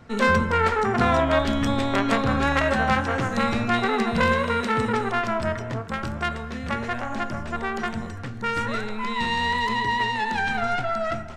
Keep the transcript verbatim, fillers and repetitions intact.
No, no, no, no vivirás sin mí. No vivirás, no, no, sin mí.